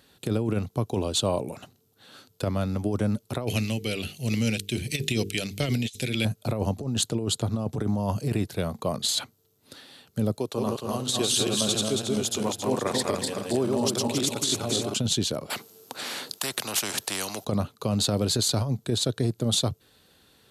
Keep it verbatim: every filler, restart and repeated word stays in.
kellä uuden pakolaisaallon. Tämän vuoden rauhan Nobel on myönnetty Etiopian pääministerille rauhan ponnisteluista naapurimaa Eritrean kanssa. Meillä kotona on ansiosidonnaisen työttömyysturvan porrastaminen voi nousta kiistaksi hallituksen sisällä. Teknos-yhtiö on mukana kansainvälisessä hankkeessa kehittämässä